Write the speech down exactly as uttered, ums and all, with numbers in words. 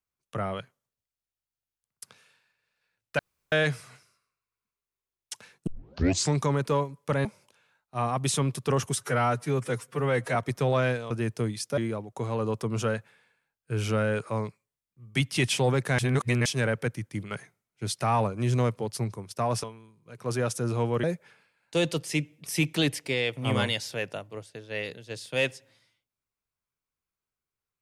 Práve. Takže pod slnkom je to pre... A aby som to trošku skrátil, tak v prvej kapitole je to isté, alebo Kohelet o tom, že, že bytie človeka je nekonečne repetitívne. Že stále, nič nové pod slnkom. Stále sa Ekleziastes hovorí. To je to cyklické vnímanie ano. sveta. Proste, že, že svet